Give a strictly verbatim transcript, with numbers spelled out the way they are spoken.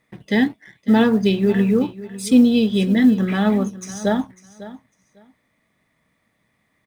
mraw di yulyu, sin yigiman d mraw d tẓa